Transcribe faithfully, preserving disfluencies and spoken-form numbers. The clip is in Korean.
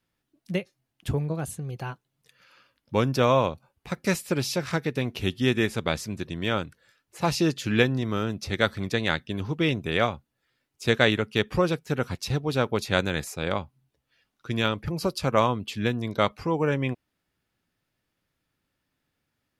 네, 좋은 것 같습니다. 먼저 팟캐스트를 시작하게 된 계기에 대해서 말씀드리면 사실 줄레님은 제가 굉장히 아끼는 후배인데요. 제가 이렇게 프로젝트를 같이 해보자고 제안을 했어요. 그냥 평소처럼 줄레님과 프로그래밍